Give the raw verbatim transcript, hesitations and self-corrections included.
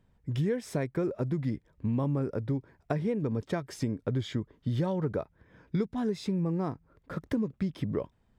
Gear cycle ꯑꯗꯨꯒꯤ ꯃꯃꯜ ꯑꯗꯨ ꯑꯍꯦꯟꯕ ꯃꯆꯥꯛꯁꯤꯡ ꯑꯗꯨꯁꯨ ꯌꯥꯎꯔꯒ ꯂꯨꯄꯥ ꯂꯤꯁꯤꯡ ꯃꯉꯥ ꯈꯛꯇꯃꯛ ꯄꯤꯈꯤꯕ꯭ꯔꯣ?